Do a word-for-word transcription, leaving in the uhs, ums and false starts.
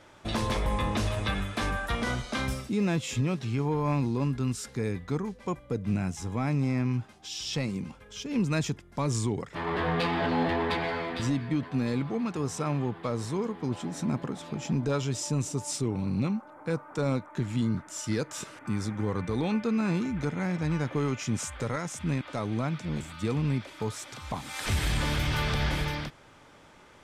И начнет его лондонская группа под названием «Shame». «Shame» значит «позор». Дебютный альбом этого самого «Позора» получился, напротив, очень даже сенсационным. Это квинтет из города Лондона, и играют они такой очень страстный, талантливо сделанный постпанк.